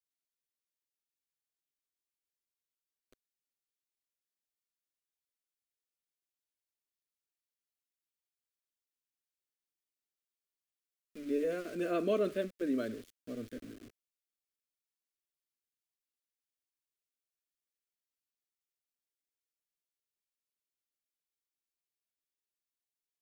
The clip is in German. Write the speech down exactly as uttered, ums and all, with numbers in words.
Ja, ne, Modern Family meine ich. Modern Family.